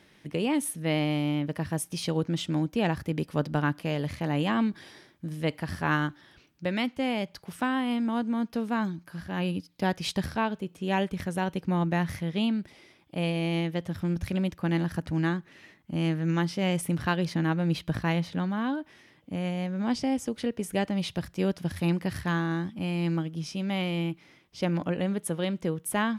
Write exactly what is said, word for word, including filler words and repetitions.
להתגייס, ו... וככה עשיתי שירות משמעותי, הלכתי בעקבות ברק לחיל הים, וככה באמת תקופה מאוד מאוד טובה, ככה השתחררתי, טיילתי, חזרתי כמו הרבה אחרים, ואנחנו מתחילים להתכונן לחתונה, וממש שמחה ראשונה במשפחה יש לומר, וממש סוג של פסגת המשפחתיות, וחיים ככה מרגישים שהם עולים וצברים תאוצה,